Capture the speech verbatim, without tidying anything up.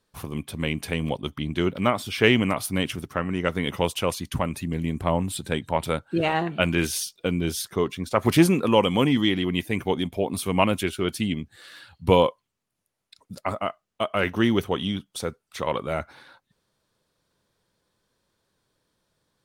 for them to maintain what they've been doing. And that's a shame, and that's the nature of the Premier League. I think it cost Chelsea twenty million pounds to take Potter yeah. and his and his coaching staff, which isn't a lot of money, really, when you think about the importance of a manager to a team. But I, I, I agree with what you said, Charlotte, there.